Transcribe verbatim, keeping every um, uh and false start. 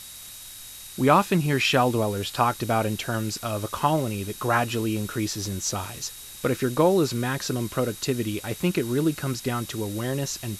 We often hear shell dwellers talked about in terms of a colony that gradually increases in size. But if your goal is maximum productivity, I think it really comes down to awareness and